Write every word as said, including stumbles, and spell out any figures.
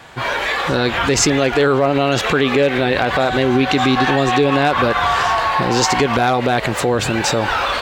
Uh, they seemed like they were running on us pretty good, and I, I thought maybe we could be the ones doing that, but it was just a good battle back and forth, and so